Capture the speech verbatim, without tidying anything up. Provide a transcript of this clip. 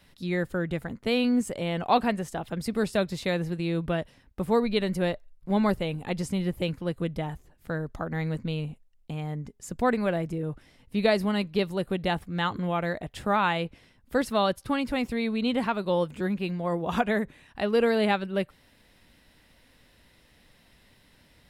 gear for different things and all kinds of stuff. I'm super stoked to share this with you. But before we get into it, one more thing. I just need to thank Liquid Death for partnering with me and supporting what I do. If you guys want to give Liquid Death mountain water a try, first of all, it's twenty twenty-three. We need to have a goal of drinking more water. I literally have a like.